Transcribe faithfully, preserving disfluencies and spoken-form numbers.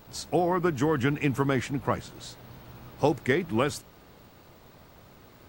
or the Georgian information crisis. Hopegate less